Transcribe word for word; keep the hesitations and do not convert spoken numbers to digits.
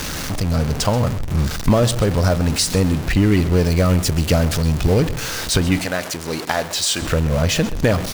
thing over time. Mm. Most people have an extended period where they're going to be gainfully employed, so you can actively add to superannuation. Now,